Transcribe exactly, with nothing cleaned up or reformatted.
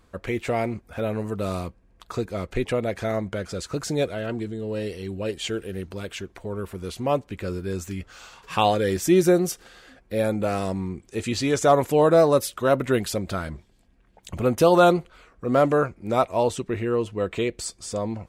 our Patreon, head on over to click uh, patreon.com backslash clicksingit. I am giving away a white shirt and a black shirt porter for this month because it is the holiday seasons. And um, if you see us down in Florida, let's grab a drink sometime. But until then, remember, not all superheroes wear capes. Some